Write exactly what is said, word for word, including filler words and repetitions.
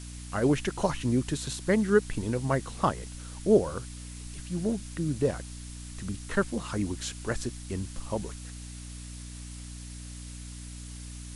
I wish to caution you to suspend your opinion of my client, or, if you won't do that, to be careful how you express it in public.